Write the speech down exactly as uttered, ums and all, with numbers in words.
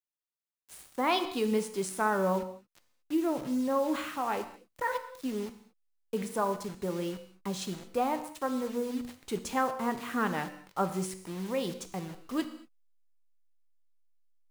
Thank you, Mister Sorrow. You don't know how I thank you, exulted Billy, as she danced from the room to tell Aunt Hannah of this great and good